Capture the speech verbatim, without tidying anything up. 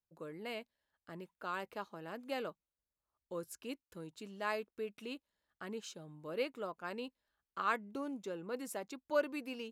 उगडलें आनी काळख्या हॉलांत गेलों. अचकीत थंयची लायट पेटली आनी शंबरेक लोकांनी आड्डून जल्मदिसाचीं परबीं दिलीं.